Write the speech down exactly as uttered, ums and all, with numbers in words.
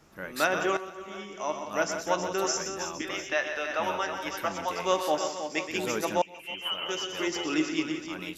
Majority of respondents believe that the government is responsible for making Singapore a place to live in.